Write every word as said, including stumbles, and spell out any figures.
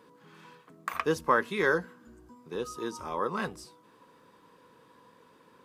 This part here, this is our lens.